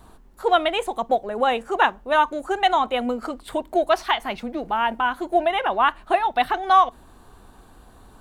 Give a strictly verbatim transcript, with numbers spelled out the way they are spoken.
คือมันไม่ได้สกปรกเลยเว้ยคือแบบเวลากูขึ้นไปนอนเตียงมึงคือชุดกูก็ใส่ใส่ชุดอยู่บ้านปะคือกูไม่ได้แบบว่าเฮ้ยออกไปข้างนอก